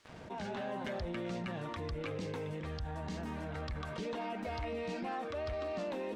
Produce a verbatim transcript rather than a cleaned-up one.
Kiradaye na pena, kiradaye na pena.